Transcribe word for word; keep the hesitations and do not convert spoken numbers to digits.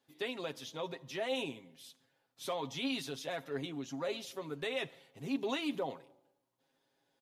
fifteen lets us know that James saw Jesus after he was raised from the dead, and he believed on him.